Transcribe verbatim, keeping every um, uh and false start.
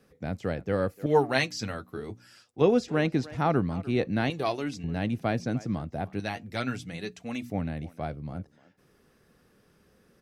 That's right. There are four ranks in our crew. Lowest rank is Powder Monkey at nine dollars and ninety-five cents a month. After that, Gunner's Mate at twenty-four dollars and ninety-five cents a month.